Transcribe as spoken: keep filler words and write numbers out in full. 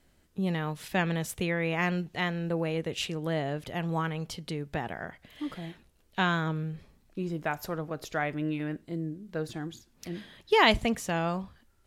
you know, feminist theory and, and the way that she lived and wanting to do better. Okay. Um, you think that's sort of what's driving you in, in those terms? In- yeah, I think so.